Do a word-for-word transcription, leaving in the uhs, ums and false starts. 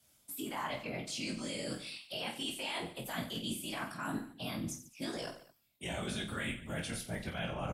see that if you're a true blue A F E fan. It's on A B C dot com and Hulu. Yeah, it was a great retrospective. I had a lot of